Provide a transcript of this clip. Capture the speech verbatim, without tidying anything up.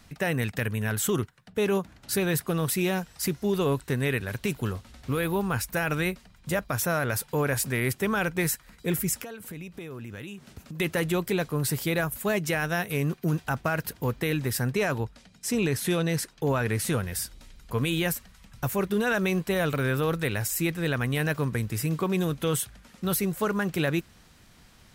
en el Terminal Sur, pero se desconocía si pudo obtener el artículo. Luego, más tarde, ya pasadas las horas de este martes, el fiscal Felipe Olivarí detalló que la consejera fue hallada en un apart hotel de Santiago, sin lesiones o agresiones. Comillas, afortunadamente, alrededor de las siete de la mañana con veinticinco minutos, nos informan que la víctima